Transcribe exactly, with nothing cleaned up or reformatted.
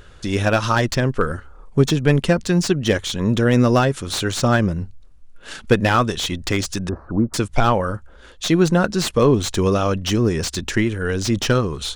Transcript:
He had a high temper, which had been kept in subjection during the life of Sir Simon. But now that she had tasted the sweets of power, she was not disposed to allow Julius to treat her as he chose.